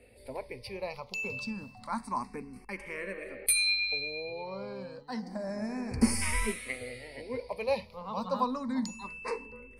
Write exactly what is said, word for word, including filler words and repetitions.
แต่ว่าเปลี่ยนชื่อได้ครับผมเปลี่ยนชื่อฟาสลอดเป็นไอแท้ได้ไหมครับโอ้ยไอแท้ไอแท้โอ้ยเอาไปเลยมาตะวันลูกนึง